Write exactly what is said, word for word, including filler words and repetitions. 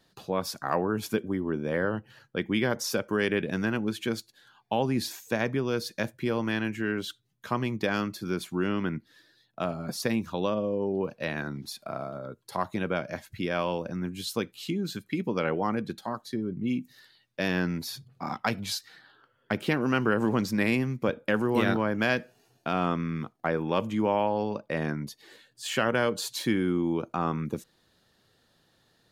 plus hours that we were there. Like we got separated, and then it was just all these fabulous F P L managers coming down to this room and uh, saying hello and uh, talking about F P L. And they're just like queues of people that I wanted to talk to and meet. And uh, I just, I can't remember everyone's name, but everyone yeah. who I met, um, I loved you all. And shout outs to um, the